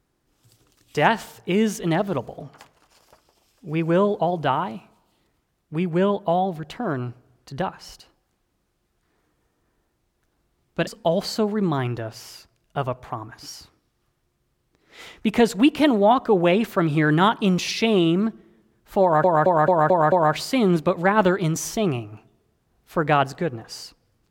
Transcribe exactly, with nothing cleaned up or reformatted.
Death is inevitable. We will all die. We will all return to dust. But also remind us of a promise. Because we can walk away from here not in shame for our, for our, for our, for our, for our sins, but rather in singing for God's goodness.